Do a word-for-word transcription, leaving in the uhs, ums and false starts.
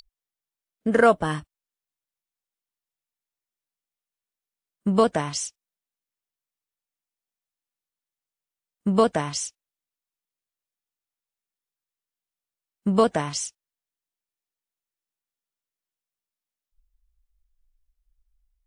Ropa. Botas. Botas. Botas.